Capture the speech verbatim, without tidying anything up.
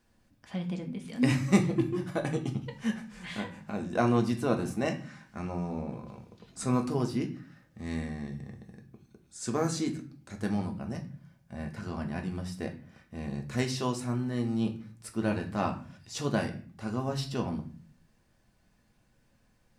されてるんですよねはい、あの実はですね、あのその当時、えー、素晴らしい建物がね、えー、田川にありまして、えー、大正さんねんに作られた初代田川市長の